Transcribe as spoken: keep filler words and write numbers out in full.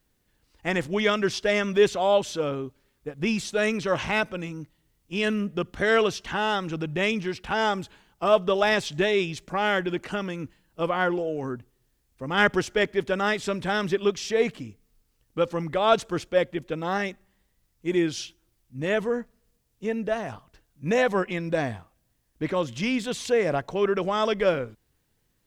And if we understand this also, that these things are happening in the perilous times or the dangerous times of the last days prior to the coming of our Lord. From our perspective tonight, sometimes it looks shaky. But from God's perspective tonight, it is never in doubt. Never in doubt. Because Jesus said, I quoted a while ago,